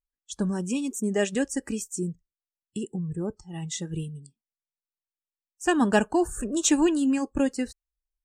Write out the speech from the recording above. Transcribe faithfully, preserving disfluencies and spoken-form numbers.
что младенец не дождется Кристин и умрет раньше времени. Сам Огарков ничего не имел против.